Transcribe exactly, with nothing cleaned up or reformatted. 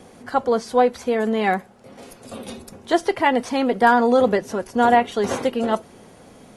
a couple of swipes here and there, just to kind of tame it down a little bit so it's not actually sticking up